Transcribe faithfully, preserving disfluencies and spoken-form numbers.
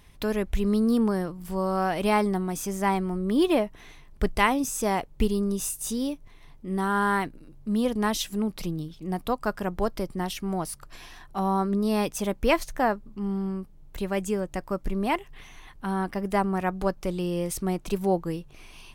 которые применимы в реальном осязаемом мире, пытаемся перенести на мир наш внутренний, на то, как работает наш мозг. Мне терапевтка приводила такой пример, когда мы работали с моей тревогой.